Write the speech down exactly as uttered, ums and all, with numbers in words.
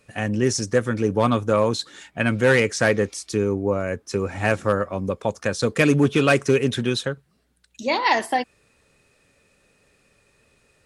And Liz is definitely one of those. And I'm very excited to uh, to have her on the podcast. So Kelly, would you like to introduce her? Yes. I